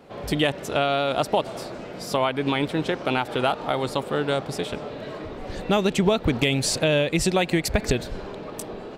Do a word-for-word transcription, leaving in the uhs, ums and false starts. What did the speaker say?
to get uh, a spot. So I did my internship, and after that I was offered a position. Now that you work with games, uh, is it like you expected?